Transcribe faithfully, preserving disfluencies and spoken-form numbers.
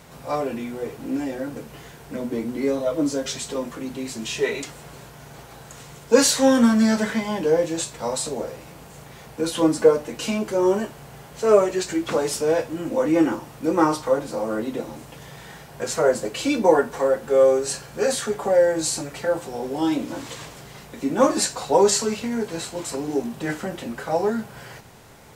oddity right in there, but no big deal. That one's actually still in pretty decent shape. This one, on the other hand, I just toss away. This one's got the kink on it, so I just replace that, and what do you know? The mouse part is already done. As far as the keyboard part goes, this requires some careful alignment. If you notice closely here, this looks a little different in color.